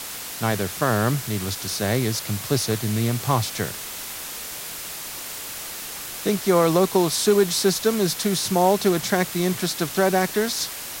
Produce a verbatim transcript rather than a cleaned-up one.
Neither firm, needless to say, is complicit in the imposture. Think your local sewage system is too small to attract the interest of threat actors?